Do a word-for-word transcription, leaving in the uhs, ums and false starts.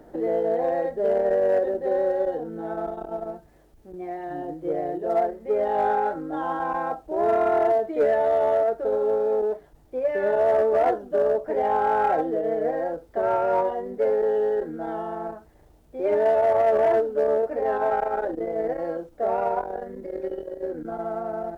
Lederdina, nedėlios diena po pietų, tėvas dukrelės skandina, tėvas dukrelės skandina.